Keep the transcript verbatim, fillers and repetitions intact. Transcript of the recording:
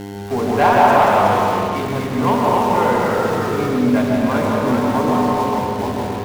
For that, it has not occurred in that